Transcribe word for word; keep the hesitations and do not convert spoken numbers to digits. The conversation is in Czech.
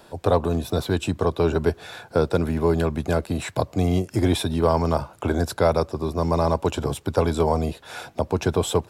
Opravdu nic nesvědčí pro to, že by ten vývoj měl být nějaký špatný, i když se díváme na klinická data, to znamená na počet hospitalizovaných, na počet osob,